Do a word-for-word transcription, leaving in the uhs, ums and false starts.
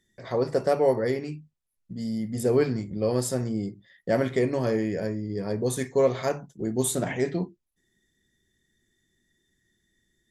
حاولت اتابعه بعيني، بي... بيزاولني، اللي هو مثلا ي... يعمل كأنه هي... هي... هيباصي الكرة لحد ويبص ناحيته.